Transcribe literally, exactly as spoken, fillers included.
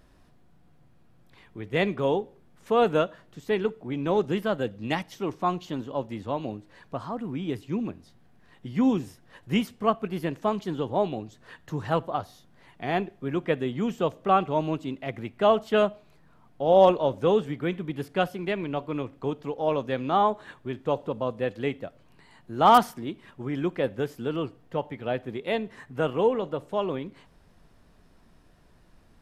We then go further to say, look, we know these are the natural functions of these hormones, but how do we as humans use these properties and functions of hormones to help us? And we look at the use of plant hormones in agriculture. All of those, we're going to be discussing them. We're not going to go through all of them now. We'll talk about that later. Lastly, we look at this little topic right at the end, the role of the following